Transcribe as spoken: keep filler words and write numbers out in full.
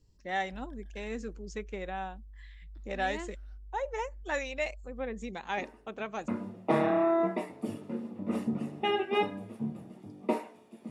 ¿Qué hay, no? Así que supuse que era, que era Mira, ese. Ay, ve, la adiviné muy por encima. A ver, otra fácil.